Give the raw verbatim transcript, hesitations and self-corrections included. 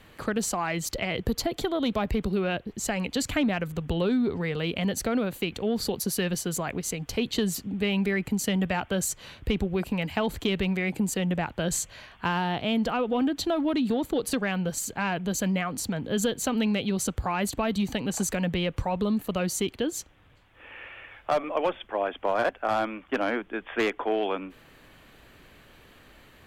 criticised, uh, particularly by people who are saying it just came out of the blue, really, and it's going to affect all sorts of services. Like we're seeing teachers being very concerned about this, people working in healthcare being very concerned about this. Uh, and I wanted to know, what are your thoughts around this uh, this announcement? Is it something that you're surprised by? Do you think this is going to be a problem for those sectors? Um, I was surprised by it. Um, you know, it's their call, and